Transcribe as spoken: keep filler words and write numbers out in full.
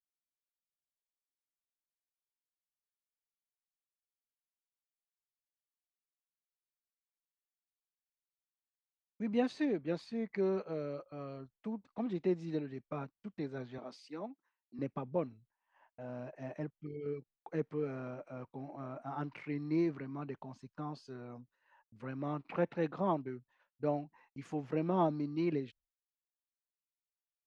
Oui, bien sûr, bien sûr que, heu heu, tout comme je t'ai dit dès le départ, toute exagération n'est pas bonne. Heu, elle elle peut elle peut, heu heu, con heu, entraîner vraiment des conséquences, heu, vraiment très, très grandes. Donc il faut vraiment amener les